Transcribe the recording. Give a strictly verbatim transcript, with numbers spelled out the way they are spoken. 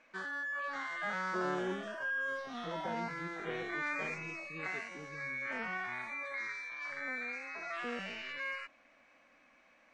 All folder is described is currently created using